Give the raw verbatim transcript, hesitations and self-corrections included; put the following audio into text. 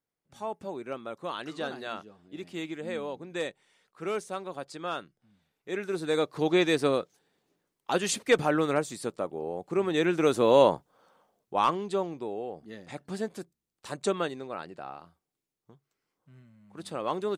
파업하고 이러란 말 그건 아니지 그건 않냐 아니죠. 이렇게 예. 얘기를 해요. 음. 근데 그럴싸한 것 같지만 예를 들어서 내가 거기에 대해서 아주 쉽게 반론을 할 수 있었다고. 그러면 예를 들어서 왕정도 예. 백 퍼센트 단점만 있는 건 아니다. 어? 음. 그렇잖아. 왕정도